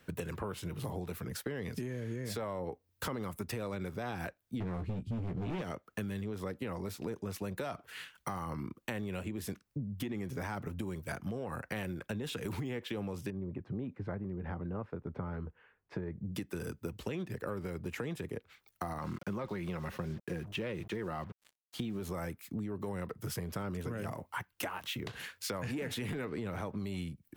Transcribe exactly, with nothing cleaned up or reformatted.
but then in person, it was a whole different experience. Yeah, yeah. So coming off the tail end of that, you know, he, he hit me up, and then he was like, you know, let's let's link up. Um, and you know, he was getting into the habit of doing that more. And initially, we actually almost didn't even get to meet because I didn't even have enough at the time to get the the plane ticket or the the train ticket. Um, and luckily, you know, my friend uh, Jay J Rob, he was like, we were going up at the same time. He's like, right. yo, I got you. So he actually ended up, you know, helping me